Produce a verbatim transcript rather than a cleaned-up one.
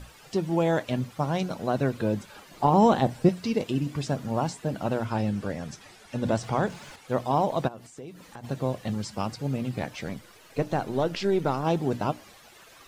activewear, and fine leather goods, all at fifty to eighty percent less than other high-end brands. And the best part? They're all about safe, ethical, and responsible manufacturing. Get that luxury vibe without